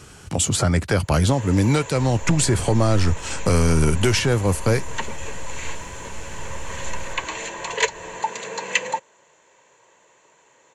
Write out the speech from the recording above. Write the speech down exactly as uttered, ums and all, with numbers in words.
Je pense au Saint-Nectaire par exemple, mais notamment tous ces fromages euh, de chèvre frais.